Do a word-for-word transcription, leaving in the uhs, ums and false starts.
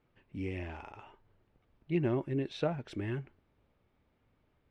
Yeah. You know, and it sucks, man.